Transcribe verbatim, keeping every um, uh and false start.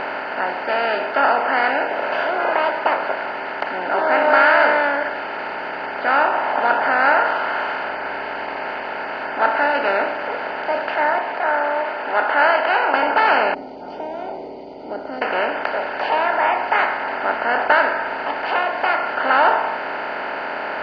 Oke, cho open. Open bar. Cho water. Water je. Water to. Water je, menta. Water je. Water tap. Water tap. Water tap. Close.